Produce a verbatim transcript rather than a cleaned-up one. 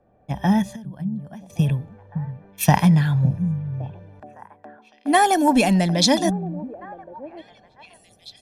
تآثروا أن يؤثروا فأنعموا. نعلم بأن المجال